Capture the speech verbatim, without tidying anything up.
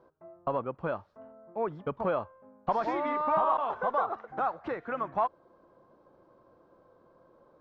봐봐 몇 퍼야? 어 이 몇 퍼야? 봐봐 십이 퍼. 봐봐 봐봐. 야 오케이 그러면 과